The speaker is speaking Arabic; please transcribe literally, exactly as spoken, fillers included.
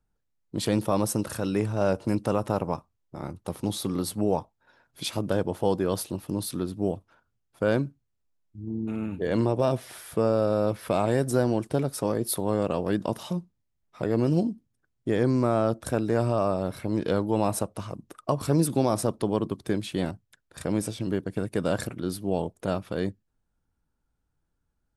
مش هينفع مثلا تخليها اتنين تلاتة اربعة، يعني انت في نص الاسبوع مفيش حد هيبقى فاضي اصلا في نص الاسبوع، فاهم؟ مم. يا اما بقى في في اعياد زي ما قلت لك، سواء عيد صغير او عيد اضحى، حاجه منهم. يا اما تخليها خميس جمعه سبت حد، او خميس جمعه سبت برضه بتمشي يعني. خميس عشان بيبقى كده كده اخر الاسبوع وبتاع فايه.